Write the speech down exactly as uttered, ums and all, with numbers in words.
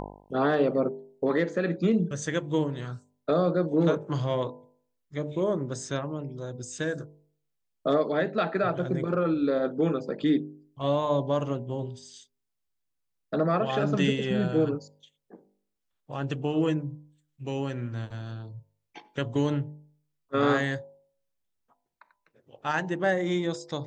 معايا برضه، هو جايب سالب اتنين. بس جاب جون يعني. اه جاب جون. ثلاث مهارات. جاب جون بس عمل بالسالب. اه وهيطلع كده اعتقد يعني بره ال- البونص اكيد. اه بره البونص. انا ما اعرفش اصلا بتحسب وعندي مين آه البونص. وعندي بوين. بوين آه جاب جون اه معايا. عندي بقى ايه يا اسطى؟